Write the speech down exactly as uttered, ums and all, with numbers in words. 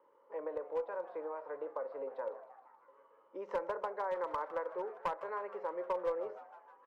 MLA Pocharam Srinivasa Reddy పరిశీలించారు. ఈ సందర్భంగా ఆయన మాట్లాడుతూ పట్టణానికి సమీపంలోని